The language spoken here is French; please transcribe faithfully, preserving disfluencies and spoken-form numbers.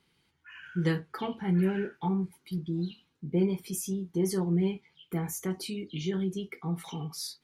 Le campagnol amphibie bénéficie désormais d'un statut juridique en France.